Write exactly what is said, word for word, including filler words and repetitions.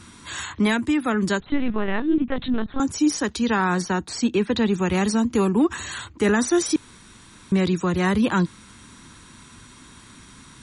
Ny ampy valonjato sy arivo ariary litatra ny lasantsy satria raha zato sy efatra arivo ariary zany teo aloha dia lasa sy arivo ariary